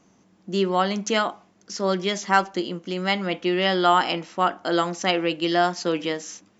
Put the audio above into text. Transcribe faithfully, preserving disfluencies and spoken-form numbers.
the volunteer soldiers helped to implement martial law and fought alongside regular soldiers